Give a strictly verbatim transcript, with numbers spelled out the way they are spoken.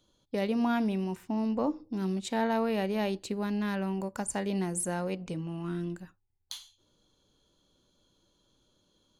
Yali mwami mufumbo nga mukyala we yali ayitibwa Nnaalongo Kasalina Zaawedde Muwanga.